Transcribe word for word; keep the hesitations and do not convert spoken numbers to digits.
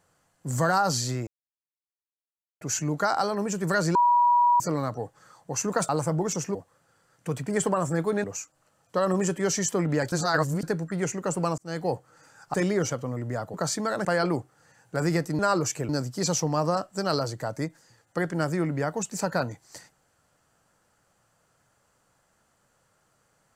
βράζει του Σλούκα, αλλά νομίζω ότι βράζει θέλω να πω. Ο Σλούκας, αλλά θα μπορούσε ο Σλούκα. Το ότι πήγε στον Παναθηναϊκό είναι έλος. Τώρα νομίζω ότι όσοι είστε Ολυμπιακοί, θα αραβείτε που πήγε ο Σλούκας στον Παναθηναϊκό. Τελείωσε από τον Ολυμπιακό. Ο σήμερα είναι πάει αλλού. Δηλαδή για την άλλο σκελή. Την δική σας ομάδα δεν αλλάζει κάτι. Πρέπει να δει ο Ολυμπιακός τι θα κάνει.